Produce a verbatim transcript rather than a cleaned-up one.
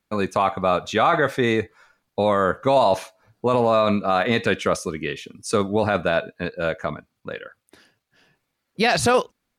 really talk about geography or golf, let alone uh, antitrust litigation. So we'll have that uh, coming later. Yeah. So